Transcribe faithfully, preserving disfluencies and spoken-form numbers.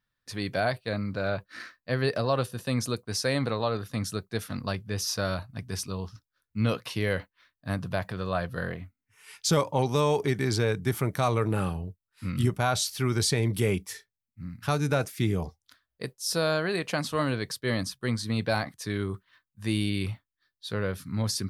to be back, and uh, every a lot of the things look the same, but a lot of the things look different. Like this, uh, like this little nook here at the back of the library. So, although it is a different color now, mm. you passed through the same gate. Mm. How did that feel? It's uh, really a transformative experience. It brings me back to the sort of most